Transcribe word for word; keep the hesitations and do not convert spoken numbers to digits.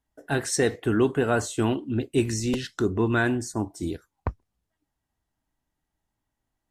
Accepte l'opération mais exige que Bowman s'en tire.